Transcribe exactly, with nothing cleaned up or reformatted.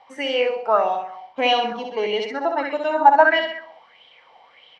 से एक है उनकी प्लेलिस्ट में तो मेरे को तो मतलब मैं